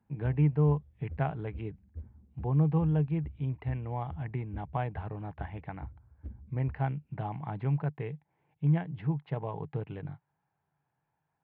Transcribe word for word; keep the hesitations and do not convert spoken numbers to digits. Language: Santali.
ᱜᱟᱹᱰᱤ ᱫᱚ ᱮᱴᱟᱜ ᱞᱟᱹᱜᱤᱫ ᱵᱚᱱᱚᱫᱚᱞ ᱞᱟᱹᱜᱤᱫ ᱤᱧ ᱴᱷᱮᱱ ᱱᱚᱶᱟ ᱟᱹᱰᱤ ᱱᱟᱯᱟᱭ ᱫᱷᱟᱨᱚᱱᱟ ᱛᱟᱦᱮᱸ ᱠᱟᱱᱟ, ᱢᱮᱱᱠᱷᱟᱱ ᱫᱟᱢ ᱟᱸᱡᱚᱢ ᱠᱟᱛᱮ ᱤᱧᱟᱹᱜ ᱡᱷᱩᱸᱠ ᱪᱟᱵᱟ ᱩᱛᱟᱹᱨ ᱞᱮᱱᱟ ᱾